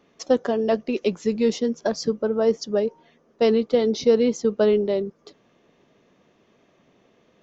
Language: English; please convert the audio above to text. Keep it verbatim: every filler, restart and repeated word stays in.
Courts for conducting executions are supervised by Penitentiary Superintendent.